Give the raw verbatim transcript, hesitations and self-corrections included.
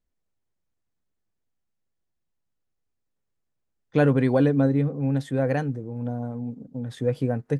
Claro, pero igual Madrid es una ciudad grande, una, una ciudad gigantesca.